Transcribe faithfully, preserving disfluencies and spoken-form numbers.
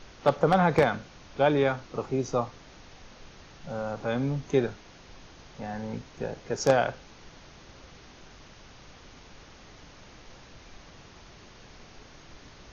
طب تمنها كام؟ غالية رخيصة؟ آه فاهمني كده يعني كسعر.